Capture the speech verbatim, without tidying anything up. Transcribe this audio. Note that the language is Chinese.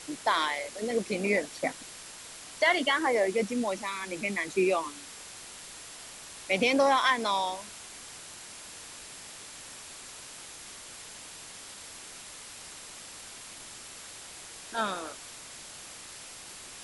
很大哎、欸，那个频率很强。家里刚好有一个筋膜枪啊，你可以拿去用啊，每天都要按哦。嗯。